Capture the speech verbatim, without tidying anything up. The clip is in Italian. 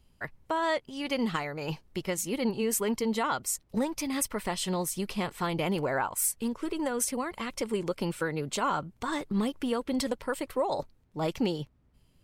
But you didn't hire me because you didn't use LinkedIn Jobs. LinkedIn has professionals you can't find anywhere else, including those who aren't actively looking for a new job, but might be open to the perfect role, like me.